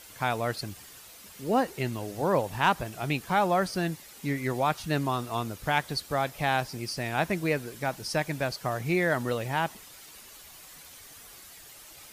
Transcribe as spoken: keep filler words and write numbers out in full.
Kyle Larson. What in the world happened? I mean, Kyle Larson, you're, you're watching him on, on the practice broadcast, and he's saying, I think we have got the second best car here. I'm really happy.